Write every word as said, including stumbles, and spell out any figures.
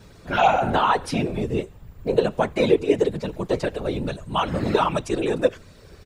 அந்த ஆட்சியின் மீது நீங்கள் பட்டியலிட்டு எதிர்க்கட்சிகள் குற்றச்சாட்டு வையுங்கள். மாண்புமிகு அமைச்சர்கள் இருந்து